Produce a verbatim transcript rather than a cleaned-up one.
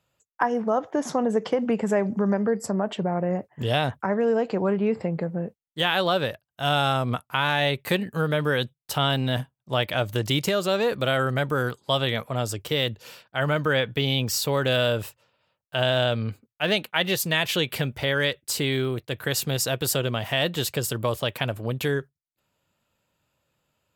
I loved this one as a kid because I remembered so much about it. Yeah. I really like it. What did you think of it? Yeah, I love it. Um, I couldn't remember a ton like of the details of it, but I remember loving it when I was a kid. I remember it being sort of, um, I think I just naturally compare it to the Christmas episode in my head just because they're both like kind of winter